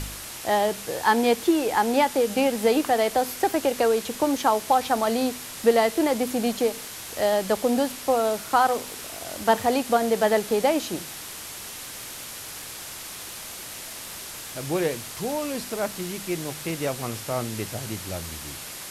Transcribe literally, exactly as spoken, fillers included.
امنیتي امنیت ډیر ضعیفه دی. تاسو څه فکر کوئ چې کوم شاوخوا شمالي ولایتونه داسې دي چې د کندوز په ښار برخلیک باندې بدل کېدای شي؟ ګورې ټول ستراتیژیکې نقطې د افغانستان بې تهدید لاندې دي.